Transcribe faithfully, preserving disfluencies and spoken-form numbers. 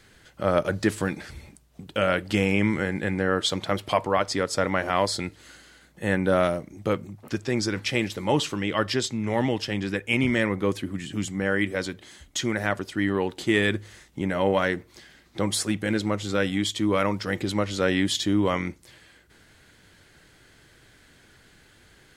uh, a different uh, game, and, and there are sometimes paparazzi outside of my house, and and uh, but the things that have changed the most for me are just normal changes that any man would go through who's, who's married, has a two and a half or three year old kid. You know, I don't sleep in as much as I used to. I don't drink as much as I used to. Um,